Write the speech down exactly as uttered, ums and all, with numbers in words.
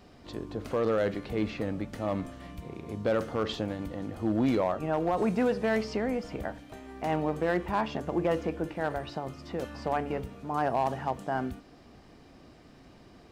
to, to further education and become a, a better person and, and who we are. You know, what we do is very serious here, and we're very passionate, but we got to take good care of ourselves too. So I give my all to help them